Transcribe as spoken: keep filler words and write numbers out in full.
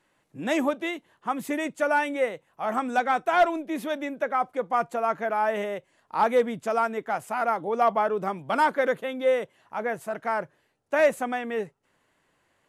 नहीं होती, हम सीरीज चलाएंगे और हम लगातार उनतीसवें दिन तक आपके पास चलाकर आए हैं, आगे भी चलाने का सारा गोला बारूद हम बना कर रखेंगे। अगर सरकार तय समय में